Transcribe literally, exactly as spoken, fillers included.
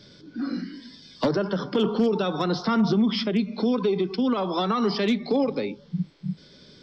او دلته خپل کور د افغانستان زموږ شریک کور دی، د ټولو افغانانو شریک کور دی.